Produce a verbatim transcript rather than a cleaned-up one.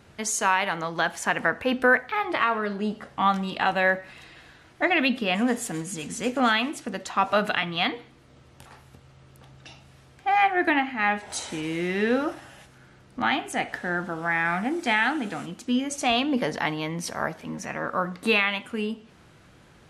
This side on the left side of our paper and our leek on the other. We're gonna begin with some zigzag lines for the top of onion. And we're gonna have two lines that curve around and down. They don't need to be the same because onions are things that are organically